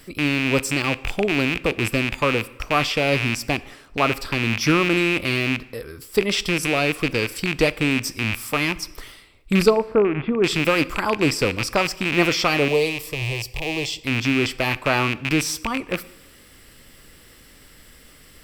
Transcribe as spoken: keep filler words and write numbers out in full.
in what's now Poland, but was then part of Prussia. He spent a lot of time in Germany and finished his life with a few decades in France. He was also Jewish, and very proudly so. Moszkowski never shied away from his Polish and Jewish background, despite a